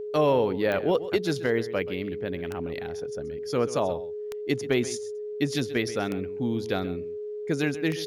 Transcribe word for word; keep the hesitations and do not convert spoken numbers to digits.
Oh yeah, well it just varies by game depending on how many assets I make. So it's all, it's based, it's just based on who's done, because there's there's